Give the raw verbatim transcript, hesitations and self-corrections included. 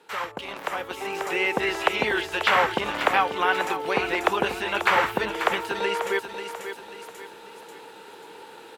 Talking privacy said this here's the talking, outlining the way they put us in a coffin, mentally, spiritually.